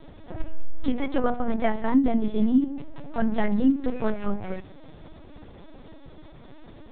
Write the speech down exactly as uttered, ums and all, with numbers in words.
Kita coba pengejaran dan di sini on charging two point zero persen.